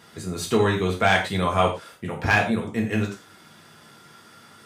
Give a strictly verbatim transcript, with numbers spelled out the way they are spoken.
And the story goes back to, you know, how, you know, Pat, you know, in, in the